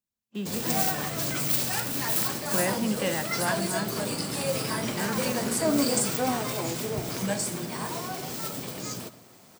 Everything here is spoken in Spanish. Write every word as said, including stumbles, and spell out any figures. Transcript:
y puedes interactuar más.